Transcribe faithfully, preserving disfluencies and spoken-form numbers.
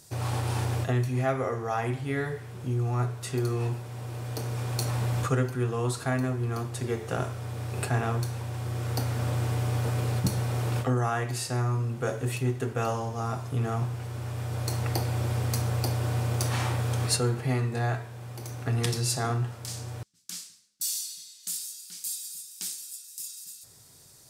And if you have a ride here, you want to put up your lows kind of, you know, to get that kind of a ride sound. But if you hit the bell a lot, you know. So we pan that, and here's the sound.